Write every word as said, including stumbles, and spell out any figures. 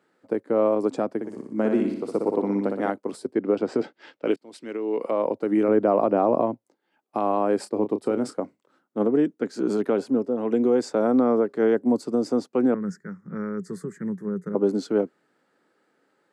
Tak začátek v médiích, to se potom tak nějak prostě ty dveře se tady v tom směru otevíraly dál a dál a, a je z toho to, co je dneska. No dobrý, tak jsi říkal, že jsi měl ten holdingový sen, a tak jak moc se ten sen splnil dneska? Co jsou všechno tvoje teda biznisové